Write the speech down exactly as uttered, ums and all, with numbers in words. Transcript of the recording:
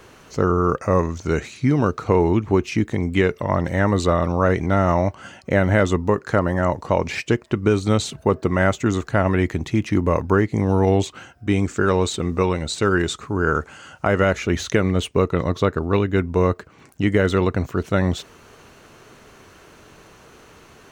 Author of The Humor Code, which you can get on Amazon right now, and has a book coming out called Shtick to Business, What the Masters of Comedy Can Teach You About Breaking Rules, Being Fearless, and Building a Serious Career. I've actually skimmed this book, and it looks like a really good book. You guys are looking for things